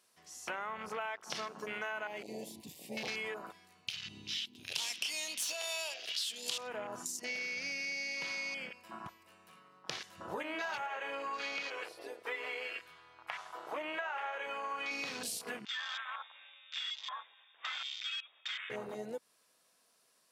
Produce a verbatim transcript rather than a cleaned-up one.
Sounds like something that I used to feel. I can touch what I see. We're not who we used to be. We're not who we used to be. And in the